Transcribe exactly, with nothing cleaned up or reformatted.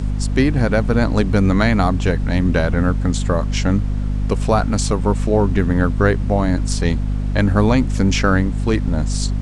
Speed had evidently been the main object aimed at in her construction, the flatness of her floor giving her great buoyancy, and her length ensuring fleetness.